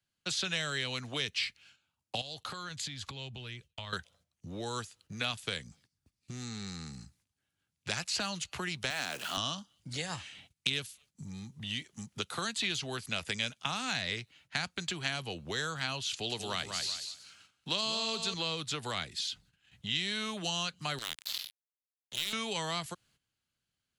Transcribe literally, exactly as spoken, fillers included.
a scenario in which all currencies globally are worth nothing. Hmm. That sounds pretty bad, huh? Yeah. If you, the currency is worth nothing and I happen to have a warehouse full of full rice, rice, loads Load. and loads of rice. You want my rice. You are offering